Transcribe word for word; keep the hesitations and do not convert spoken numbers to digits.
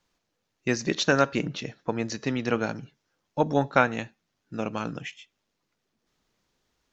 Jest wieczne napięcie pomiędzy tymi drogami: obłąkanie, normalność.